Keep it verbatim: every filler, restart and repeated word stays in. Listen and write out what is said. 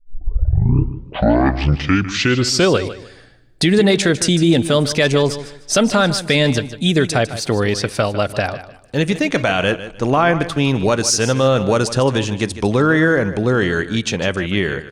And keep shit is silly. Due to the nature of T V and film schedules, sometimes fans of either type of stories have felt left out. And if you think about it, the line between what is cinema and what is television gets blurrier and blurrier each and every year.